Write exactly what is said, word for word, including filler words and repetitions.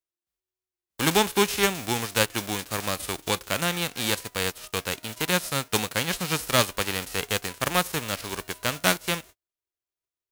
В любом случае, будем ждать любую информацию от Konami, и если появится что-то интересное, то мы, конечно же, сразу поделимся этой информацией в нашей группе ВКонтакте.